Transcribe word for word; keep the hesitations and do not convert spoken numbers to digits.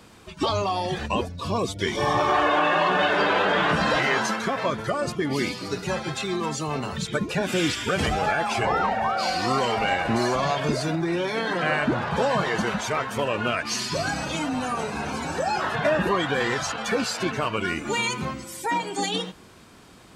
Hello. Of Cosby. It's Cup of Cosby Week. The cappuccino's on us. But cafes brimming with action, romance. Love is in the air. And boy, is it chock full of nuts. You know. Every day it's tasty comedy. With friendly